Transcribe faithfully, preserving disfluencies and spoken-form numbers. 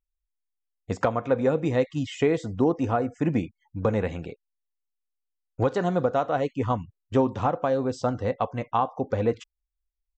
इसका मतलब यह भी है कि शेष दो तिहाई फिर भी बने रहेंगे। वचन हमें बताता है कि हम जो उद्धार पाए हुए संत हैं अपने आप को पहले